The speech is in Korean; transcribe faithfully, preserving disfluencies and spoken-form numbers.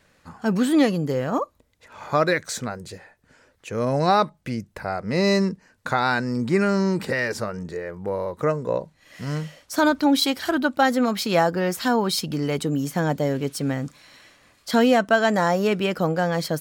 아, 무슨 약인데요? 혈액순환제, 종합 비타민, 간 기능 개선제 뭐 그런 거. 응? 서너 통씩 하루도 빠짐없이 약을 사오시길래 좀 이상하다 여겼지만 저희 아빠가 나이에 비해 건강하셔서